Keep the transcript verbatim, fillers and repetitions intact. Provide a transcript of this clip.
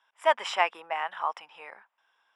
said the Shaggy Man, halting here.